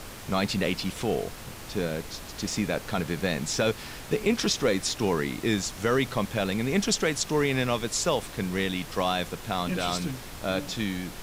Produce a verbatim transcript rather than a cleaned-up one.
nineteen eighty-four to, to see that kind of event. So the interest rate story is very compelling, and the interest rate story in and of itself can really drive the pound down uh, to